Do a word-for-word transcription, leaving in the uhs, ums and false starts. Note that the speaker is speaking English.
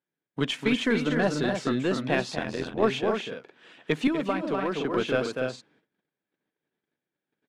which features the message from this past Sunday's worship. If you would like to worship with us,